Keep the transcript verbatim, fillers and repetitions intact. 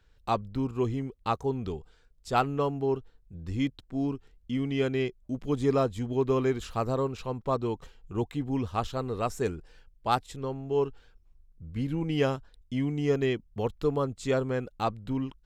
আব্দুর রহিম আকন্দ চার নম্বর ধীতপুর ইউনিয়নে উপজেলা যুবদলের সাধারণ সম্পাদক রকিবুল হাসান রাসেল পাঁচ নম্বর বিরুনীয়া ইউনিয়নে বর্তমান চেয়ারম্যান আব্দুল